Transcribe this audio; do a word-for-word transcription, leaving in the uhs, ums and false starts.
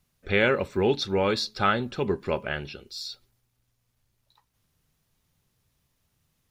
Pair of Rolls-Royce Tyne turboprop engines.